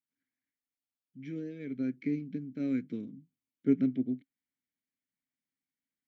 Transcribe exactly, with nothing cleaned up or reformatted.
Yo de verdad que he intentado de todo, pero tampoco